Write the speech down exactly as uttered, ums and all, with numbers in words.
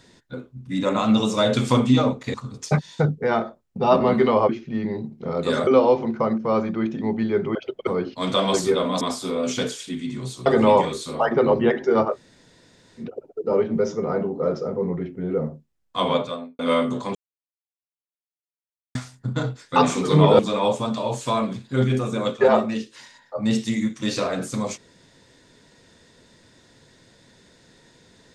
Wieder eine andere Seite von dir. Okay, gut. Ja, da hat man, Mhm. genau, habe ich Fliegen. Äh, das Ja. Fülle auf und kann quasi durch die Immobilien durch. Und dann machst du, dann machst, machst du, äh, schätzt viele Videos Ja, oder genau. Videos. Zeigt dann Objekte, hat dadurch einen besseren Eindruck als einfach nur durch Bilder. Aber dann äh, bekommst wenn ich schon so, Absolut. einen, so einen Aufwand auffahren will, wird das ja wahrscheinlich Ja. nicht, nicht die übliche Einzimmer.